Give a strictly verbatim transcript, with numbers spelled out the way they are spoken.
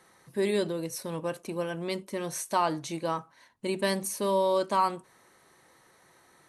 Un periodo che sono particolarmente nostalgica, ripenso tanto